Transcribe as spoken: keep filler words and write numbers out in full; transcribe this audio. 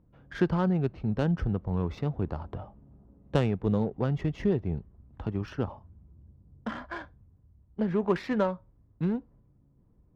是他那个挺单纯的朋友先回答的，但也不能完全确定他就是啊。啊，那如果是呢？嗯？